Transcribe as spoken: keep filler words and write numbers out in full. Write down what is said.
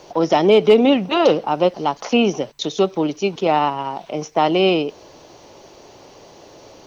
aux années deux mille deux, avec la crise sociopolitique qui a installé